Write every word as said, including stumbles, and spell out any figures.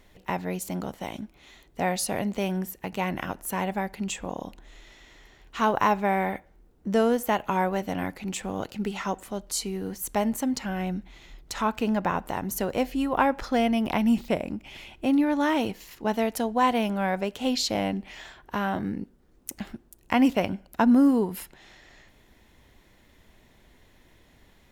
every single thing. There are certain things, again, outside of our control. However, those that are within our control, it can be helpful to spend some time talking about them. So if you are planning anything in your life, whether it's a wedding or a vacation, um, anything, a move,